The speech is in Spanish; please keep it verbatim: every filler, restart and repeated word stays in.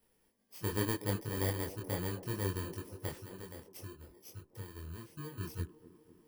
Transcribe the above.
Se debe controlar básicamente la identificación del archivo, su proveniencia y su